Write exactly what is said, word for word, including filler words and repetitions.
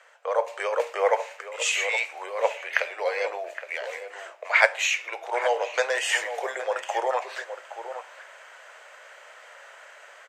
يا رب يا رب يا رب يا رب يشفيه ويا رب يخلي له عياله يعني ومحدش يجي له كورونا وربنا يشفي كل مريض كورونا.